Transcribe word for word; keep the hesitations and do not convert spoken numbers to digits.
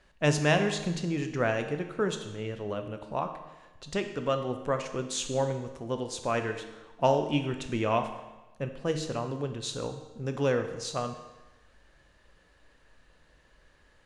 As matters continue to drag, it occurs to me at eleven o'clock to take the bundle of brushwood swarming with the little spiders, all eager to be off, and place it on the windowsill in the glare of the sun.